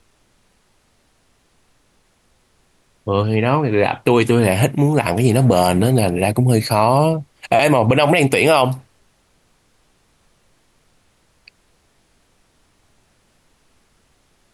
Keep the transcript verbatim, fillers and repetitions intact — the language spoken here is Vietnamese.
Ừ, thì đó gặp tôi tôi lại thích muốn làm cái gì nó bền đó nên ra cũng hơi khó. Ê mà bên ông đang tuyển không?